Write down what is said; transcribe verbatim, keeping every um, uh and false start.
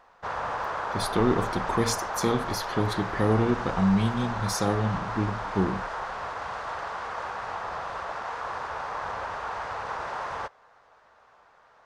The story of the quest itself is closely paralleled by Armenian Hazaryan Bulbul.